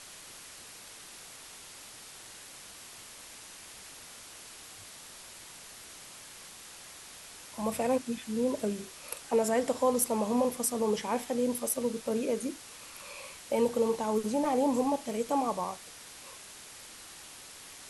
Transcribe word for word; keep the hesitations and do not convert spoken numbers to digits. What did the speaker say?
هما فعلا كانوا حلوين قوي. انا زعلت خالص لما هما انفصلوا، مش عارفه ليه انفصلوا بالطريقه دي، لان كنا متعودين عليهم هما التلاتة مع بعض.